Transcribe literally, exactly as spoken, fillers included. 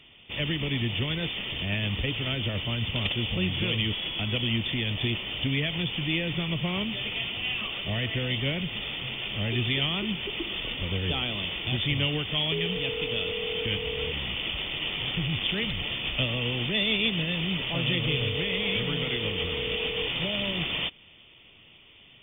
Everybody to join us and patronize our fine sponsors. Please join you on W T N T. Do we have Mister Diaz on the phone? All right, very good. All right, is he on? Oh, there he is. Dialing. Does he know we're calling him? Yes, he does. Good. Because he's streaming. Oh, Raymond. R J Davis. Everybody loves him.